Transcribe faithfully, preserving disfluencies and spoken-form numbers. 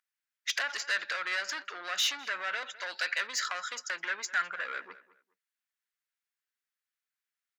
შტატის ტერიტორიაზე ტულაში მდებარეობს ტოლტეკების ხალხის ძეგლების ნანგრევები.